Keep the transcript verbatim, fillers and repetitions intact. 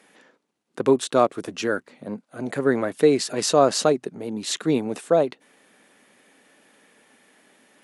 The boat stopped with a jerk, and uncovering my face, I saw a sight that made me scream with fright.